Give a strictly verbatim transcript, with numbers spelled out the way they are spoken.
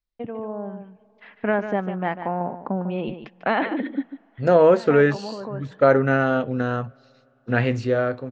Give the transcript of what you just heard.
pero, pero no sé, a mí me da como, como miedito. No, Me solo da como es cosa. buscar una, una, una agencia